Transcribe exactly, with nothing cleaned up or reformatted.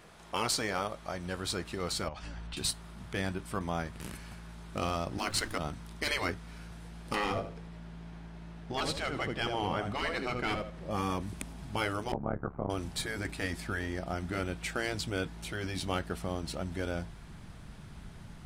Honestly, I, I never say Q S L. Just banned it from my uh, lexicon. Anyway, uh, let's do a quick demo. I'm going to hook up um, my remote microphone to the K three. I'm going to transmit through these microphones. I'm going to